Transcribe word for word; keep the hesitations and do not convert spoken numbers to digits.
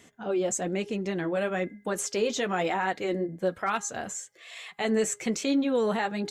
Oh yes, I'm making dinner. What am I, what stage am I at in the process? And this continual having